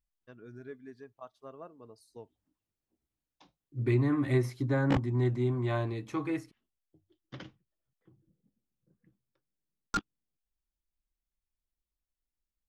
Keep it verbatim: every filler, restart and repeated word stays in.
Yani önerebileceğin parçalar var mı bana slow? Benim eskiden dinlediğim, yani çok eski